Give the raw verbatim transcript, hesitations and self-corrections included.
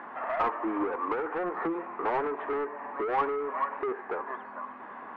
of the emergency management warning system.